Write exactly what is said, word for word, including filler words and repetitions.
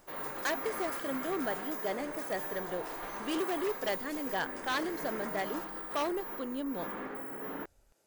అర్థశాస్త్రంలో మరియు గణాంక శాస్త్రంలో విలువలు ప్రధానంగా కాలం సంబంధాలు పౌనఃపున్యం మొ